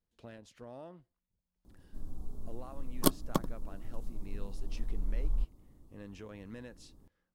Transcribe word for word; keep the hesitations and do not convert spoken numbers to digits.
Plan Strong, allowing you to stock up on healthy meals that you can make and enjoy in minutes